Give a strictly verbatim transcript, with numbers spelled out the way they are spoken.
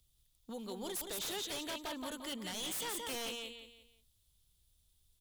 உங்க ஊர் ஸ்பெஷல் தேங்காய் பால் முறுக்கு நைஸா இருக்கே.